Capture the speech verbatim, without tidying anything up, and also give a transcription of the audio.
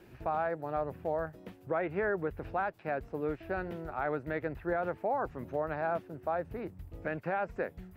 five, one out of four. Right here with the flat cat solution, I was making three out of four from four and a half and five feet. Fantastic.